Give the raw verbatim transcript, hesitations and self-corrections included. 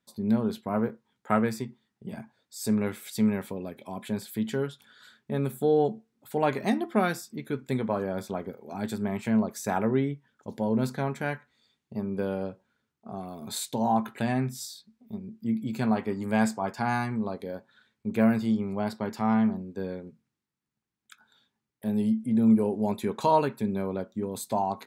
You notice private privacy, yeah, similar similar for like options features. And for for like enterprise, you could think about it as like I just mentioned, like salary or bonus contract and the uh, stock plans, and you, you can like invest by time, like a guarantee invest by time, and uh, and you, you don't want your colleague to know that your stock